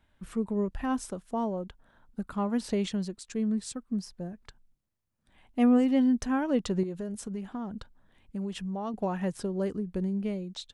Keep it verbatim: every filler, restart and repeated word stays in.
The frugal repast that followed, the conversation was extremely circumspect, and related entirely to the events of the hunt, in which Magua had so lately been engaged.